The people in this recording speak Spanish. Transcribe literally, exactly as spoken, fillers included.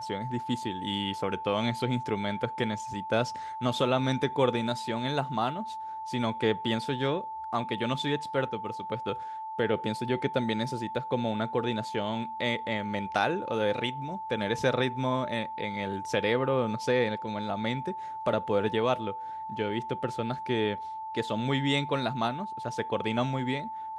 es difícil y sobre todo en esos instrumentos que necesitas no solamente coordinación en las manos, sino que pienso yo, aunque yo no soy experto, por supuesto, pero pienso yo que también necesitas como una coordinación eh, eh, mental o de ritmo, tener ese ritmo en, en el cerebro, no sé, en- como en la mente, para poder llevarlo. Yo he visto personas que, que son muy bien con las manos, o sea, se coordinan muy bien,